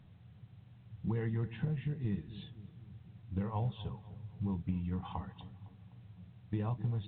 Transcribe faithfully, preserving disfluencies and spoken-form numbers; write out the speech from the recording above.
Where your treasure is, there also will be your heart. The Alchemist